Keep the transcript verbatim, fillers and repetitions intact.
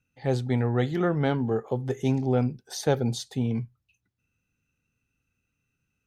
He has been a regular member of the England Sevens team.